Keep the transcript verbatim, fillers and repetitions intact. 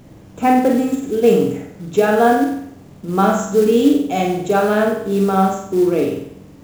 Tampines Link Jalan Mastuli and Jalan Emas Urai